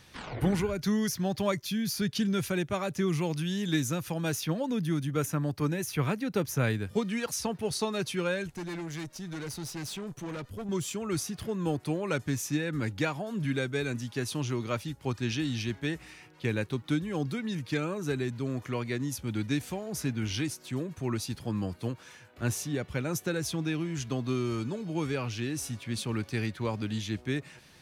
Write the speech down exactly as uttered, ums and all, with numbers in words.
Bonjour à tous, Menton Actu, ce qu'il ne fallait pas rater aujourd'hui, les informations en audio du bassin mentonais sur Radio Topside. Produire cent pour cent naturel, tel est l'objectif de l'association pour la promotion Le Citron de Menton, la P C M garante du label Indication Géographique Protégée I G P qu'elle a obtenu en deux mille quinze. Elle est donc l'organisme de défense et de gestion pour le citron de Menton. Ainsi, après l'installation des ruches dans de nombreux vergers situés sur le territoire de l'I G P,